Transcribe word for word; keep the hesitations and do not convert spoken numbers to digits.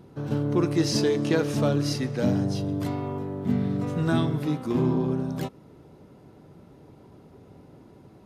porque sei que a falsidade não vigora.